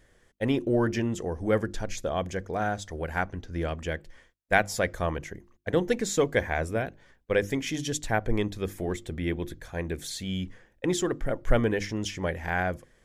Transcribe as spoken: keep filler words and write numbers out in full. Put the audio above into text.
Any origins or whoever touched the object last or what happened to the object, that's psychometry. I don't think Ahsoka has that, but I think she's just tapping into the Force to be able to kind of see any sort of pre- premonitions she might have